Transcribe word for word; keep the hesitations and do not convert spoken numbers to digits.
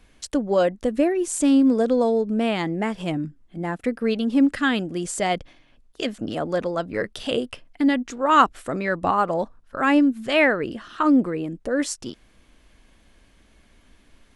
the wood, the very same little old man met him, and after greeting him kindly, said, "Give me a little of your cake and a drop from your bottle, for I am very hungry and thirsty."